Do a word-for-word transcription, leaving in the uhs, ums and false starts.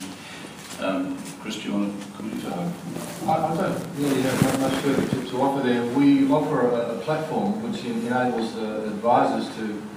Um, Chris, do you want to come into that? I, I don't really have much further to, to offer there. We offer a, a platform which enables uh, advisors to